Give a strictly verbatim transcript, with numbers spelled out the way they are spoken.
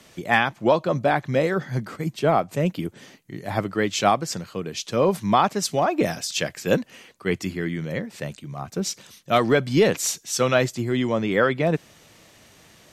The app. Welcome back, Mayor. A great job. Thank you. Have a great Shabbos and a Chodesh Tov. Matis Weingast checks in. Great to hear you, Mayor. Thank you, Matis. Uh, Reb Yitz, so nice to hear you on the air again.